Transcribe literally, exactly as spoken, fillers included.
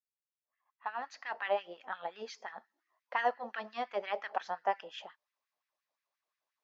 Abans que aparegui en la llista, cada companyia té dret a presentar queixa.